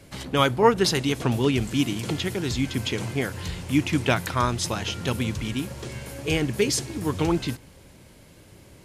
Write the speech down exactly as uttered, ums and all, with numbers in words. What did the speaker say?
Now, I borrowed this idea from William Beatty. You can check out his YouTube channel here, youtube dot com slash W Beatty. And basically, we're going to